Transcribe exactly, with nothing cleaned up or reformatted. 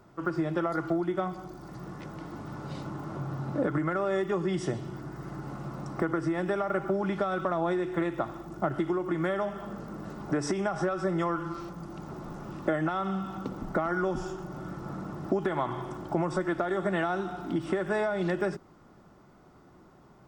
El presidente de la República. El primero de ellos dice que el presidente de la República del Paraguay decreta, artículo primero, desígnase al señor Hernán Carlos Uteman como secretario general y jefe de gabinete